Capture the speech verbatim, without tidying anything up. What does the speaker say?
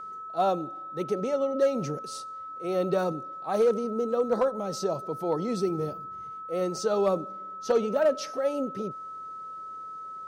um, they can be a little dangerous. And um, I have even been known to hurt myself before using them. And so, um, so you got to train people.